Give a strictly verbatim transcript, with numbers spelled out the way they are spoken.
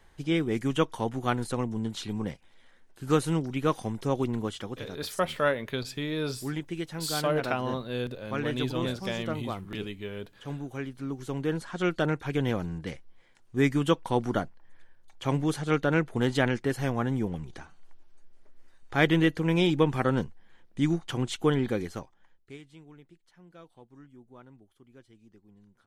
Hig의 외교적 거부 가능성을 묻는 질문에 그것은 우리가 검토하고 있는 것이라고 대답했습니다. It's frustrating because he is 올림픽에 참가하는 나라들은 관례적으로 선수단과 함께 really 정부 관리들로 구성된 사절단을 파견해왔는데 외교적 거부란 정부 사절단을 보내지 않을 때 사용하는 용어입니다. 바이든 대통령의 이번 발언은 미국 정치권 일각에서 베이징 올림픽 참가 거부를 요구하는 목소리가 제기되고 있는